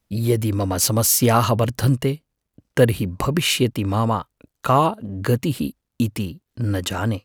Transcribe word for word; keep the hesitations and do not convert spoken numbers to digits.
यदि मम समस्याः वर्धन्ते तर्हि भविष्यति मम का गतिः इति न जाने।